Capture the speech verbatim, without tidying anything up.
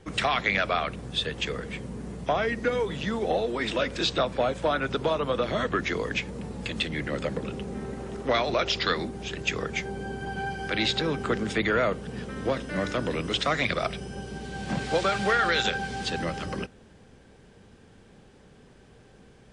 Talking about, said George. I know you always like the stuff I find at the bottom of the harbor, George, continued Northumberland. Well, that's true, said George. But he still couldn't figure out what Northumberland was talking about. Well, then where is it? Said Northumberland.